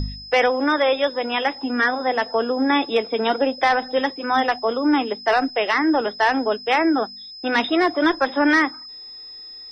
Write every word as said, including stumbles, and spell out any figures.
pero uno de ellos venía lastimado de la columna y el señor gritaba, estoy lastimado de la columna, y le estaban pegando, lo estaban golpeando. Imagínate una persona